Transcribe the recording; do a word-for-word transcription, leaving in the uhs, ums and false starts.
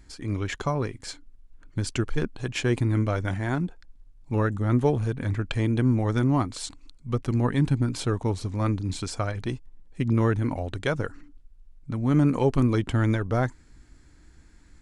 his English colleagues. Mister Pitt had shaken him by the hand. Lord Grenville had entertained him more than once, but the more intimate circles of London society ignored him altogether. The women openly turned their back